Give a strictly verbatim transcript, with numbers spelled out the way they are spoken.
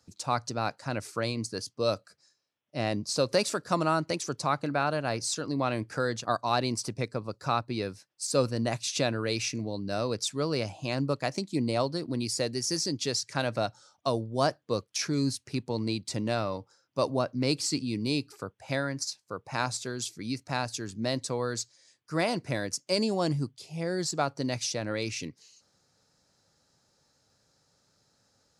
We've talked about kind of frames this book. And so thanks for coming on. Thanks for talking about it. I certainly want to encourage our audience to pick up a copy of So the Next Generation Will Know. It's really a handbook. I think you nailed it when you said this isn't just kind of a, a what book, truths people need to know, but what makes it unique for parents, for pastors, for youth pastors, mentors, grandparents, anyone who cares about the next generation.